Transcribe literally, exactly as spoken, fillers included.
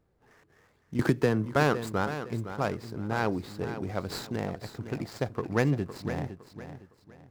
You could then bounce that in place, and now we see we have a snare, a completely separate rendered snare.